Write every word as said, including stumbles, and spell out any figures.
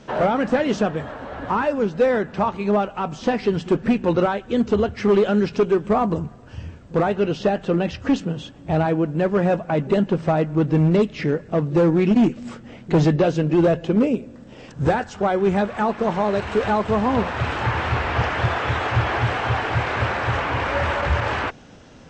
But I'm going to tell you something. I was there talking about obsessions to people that I intellectually understood their problem. But I could have sat till next Christmas, and I would never have identified with the nature of their relief, because it doesn't do that to me. That's why we have alcoholic to alcoholic.